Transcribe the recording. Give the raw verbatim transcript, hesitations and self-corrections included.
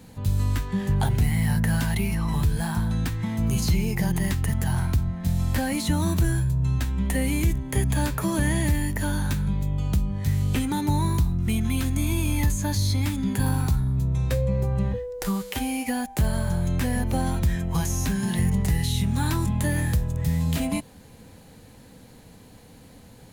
雨上がりほら虹が出てた。大丈夫って言ってた声が今も耳に優しいんだ。時が経てば忘れてしまうって君